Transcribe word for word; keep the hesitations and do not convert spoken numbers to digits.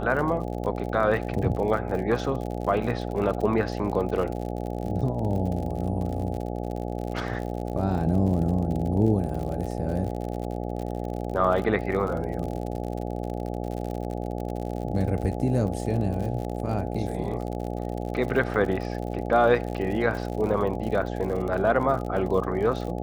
alarma o que cada vez que te pongas nervioso bailes una cumbia sin control? No, no, no. Ah, no, no, ninguna me parece, a ver. No, hay que elegir una, amigo. Me repetí las opciones, a ver. Ah, qué sí. ¿Qué preferís? ¿Que cada vez que digas una mentira suene una alarma, algo ruidoso?